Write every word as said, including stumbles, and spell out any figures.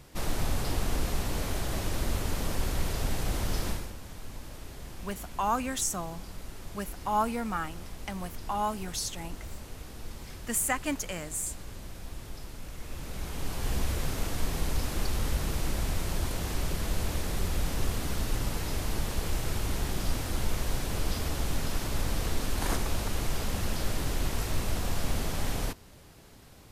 With all your soul, with all your mind, and with all your strength. The second is